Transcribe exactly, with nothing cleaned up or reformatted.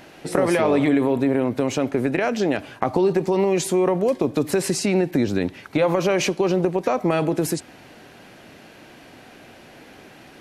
Відправляла Юлію Володимирівну Тимошенко відрядження, а коли ти плануєш свою роботу, то це сесійний тиждень. Я вважаю, що кожен депутат має бути в сесійному